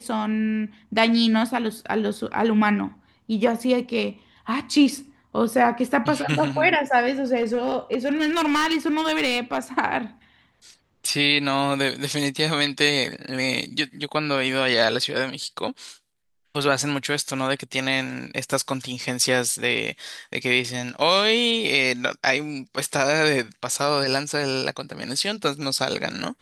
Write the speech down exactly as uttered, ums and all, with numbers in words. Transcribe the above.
son dañinos a los, a los, al humano. Y yo así de que, ah, chis, o sea, ¿qué está pasando afuera, sabes? O sea, eso, eso no es normal, eso no debería pasar. Sí, no, de- definitivamente. eh, yo, yo cuando he ido allá a la Ciudad de México, pues hacen mucho esto, ¿no? De que tienen estas contingencias de, de que dicen, hoy eh, no- hay un- está de- pasado de lanza la contaminación, entonces no salgan, ¿no?